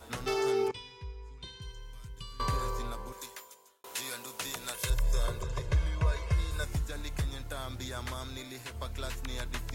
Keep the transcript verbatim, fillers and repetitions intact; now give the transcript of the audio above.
Mam nilihepa class ni hadi